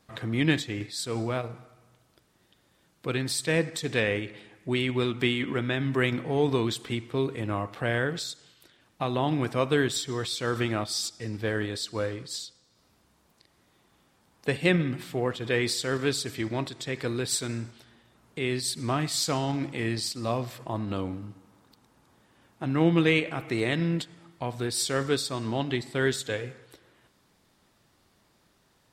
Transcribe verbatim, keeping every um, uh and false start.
community so well. But instead today we will be remembering all those people in our prayers, along with others who are serving us in various ways. The hymn for today's service, if you want to take a listen, is "My Song is Love Unknown." And normally at the end of this service on Maundy Thursday,